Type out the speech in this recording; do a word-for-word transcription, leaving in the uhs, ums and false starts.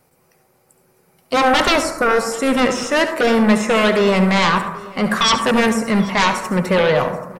In middle school, students should gain maturity in math and confidence in past material.